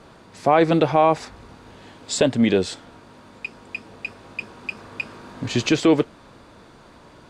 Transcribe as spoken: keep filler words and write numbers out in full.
five and a half centimeters, which is just over